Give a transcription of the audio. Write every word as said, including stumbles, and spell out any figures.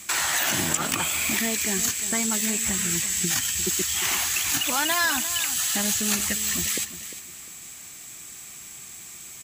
Mag-hi ka. Tayo mag-hi ka. Kuha na. Para sumikat ka.